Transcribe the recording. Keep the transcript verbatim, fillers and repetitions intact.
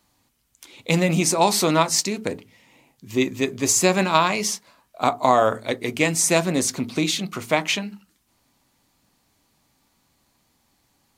And then he's also not stupid. The, the, the seven eyes are, are, again, seven is completion, perfection.